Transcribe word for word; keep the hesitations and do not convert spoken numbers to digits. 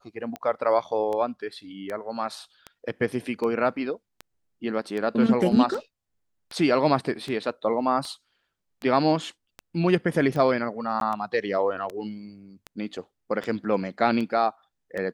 que quieren buscar trabajo antes y algo más específico y rápido, y el bachillerato es algo técnico? más... Sí, algo más... Te... Sí, exacto, algo más, digamos, muy especializado en alguna materia o en algún nicho. Por ejemplo, mecánica, eh,